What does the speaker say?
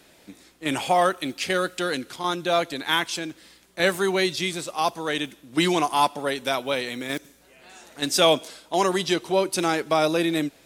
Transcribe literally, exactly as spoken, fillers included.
In heart, in character, in conduct, in action, every way Jesus operated, we want to operate that way, amen? Yes. And so I want to read you a quote tonight by a lady named